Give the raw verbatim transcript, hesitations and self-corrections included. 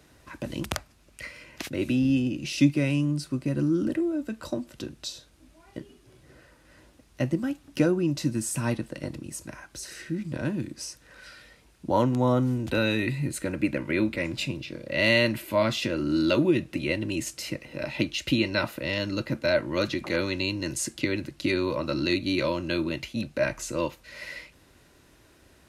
happening. Maybe Shugains will get a little overconfident. And, and they might go into the side of the enemy's maps. Who knows? one one, though, is going to be the real game changer. And Fasha lowered the enemy's t uh, H P enough. And look at that. Roger going in and securing the kill on the Luyi. Oh no, and he backs off.